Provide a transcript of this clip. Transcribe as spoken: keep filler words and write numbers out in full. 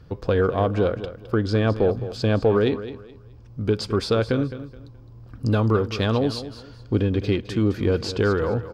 player object. For example, sample rate, bits per second, number of channels would indicate two if you had stereo.